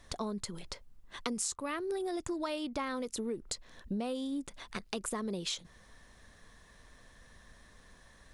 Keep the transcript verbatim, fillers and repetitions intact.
onto it, and scrambling a little way down its route, made an examination.